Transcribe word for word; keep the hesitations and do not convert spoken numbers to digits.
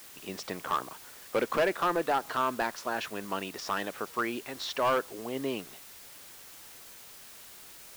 instant karma. Go to creditkarma.com backslash win money to sign up for free and start winning.